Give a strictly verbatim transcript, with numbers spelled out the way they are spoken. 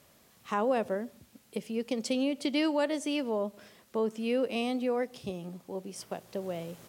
However, if you continue to do what is evil, both you and your king will be swept away.